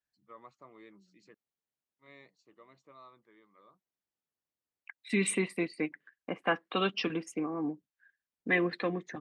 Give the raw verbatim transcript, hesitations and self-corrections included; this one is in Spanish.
El programa está muy bien. Y se come, se come extremadamente bien, ¿verdad? Sí, sí, sí, sí. Está todo chulísimo, vamos. Me gustó mucho.